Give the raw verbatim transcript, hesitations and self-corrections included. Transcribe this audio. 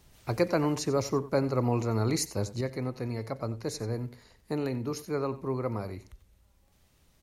Aquest anunci va sorprendre molts analistes, ja que no tenia cap antecedent en la indústria del programari.